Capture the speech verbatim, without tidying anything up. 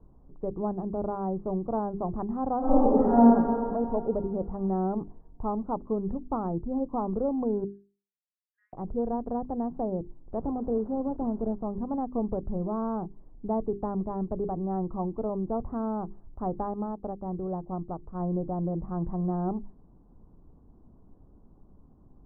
เจ็ดวันอันตรายสงกรานต์ สองพันห้าร้อยหกสิบห้า ไม่พบอุบัติเหตุทางน้ำพร้อมขอบคุณทุกฝ่ายที่ให้ความร่วมมืออธิรัตน์ รัตนเศรษฐ์รัฐมนตรีช่วยว่าการกระทรวงคมนาคมเปิดเผยว่าได้ติดตามการปฏิบัติงานของกรมเจ้าท่าภายใต้มาตรการดูแลความปลอดภัยในการเดินทางทางน้ำ